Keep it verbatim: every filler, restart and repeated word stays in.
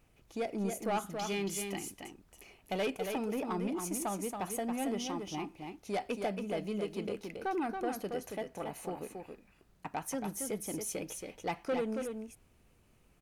qui a une histoire bien distincte. Elle a été fondée en mille six cent huit par Samuel de Champlain, qui a établi la ville de Québec comme un poste de traite pour la fourrure. À partir du dix-septième siècle, la colonie